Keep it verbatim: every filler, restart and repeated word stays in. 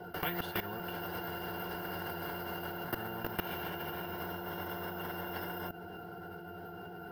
Light sealant.